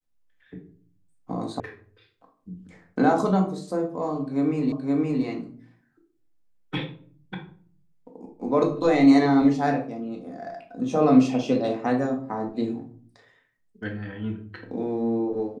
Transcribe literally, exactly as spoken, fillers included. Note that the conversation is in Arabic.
اه صح. لا اخدهم في الصيف، اه جميل جميل يعني. وبرضه يعني انا مش عارف يعني، آه، ان شاء الله مش هشيل اي حاجة هعديهم. ربنا يعينك.